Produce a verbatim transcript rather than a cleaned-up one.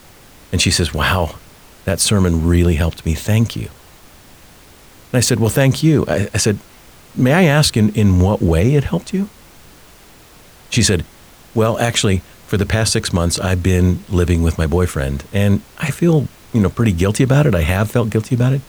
And she says, wow, that sermon really helped me. Thank you. And I said, well, thank you. I, I said, may I ask in, in what way it helped you? She said, well, actually, for the past six months, I've been living with my boyfriend, and I feel, you know, pretty guilty about it. I have felt guilty about it.